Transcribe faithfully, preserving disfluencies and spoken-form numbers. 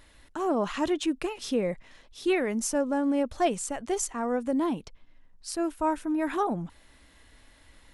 "Oh, how did you get here? Here in so lonely a place at this hour of the night? So far from your home?"